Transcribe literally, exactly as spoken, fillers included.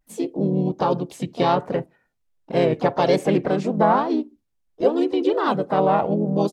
o tal do psiquiatra é, que aparece ali para ajudar, e eu não entendi nada. Tá lá, o moço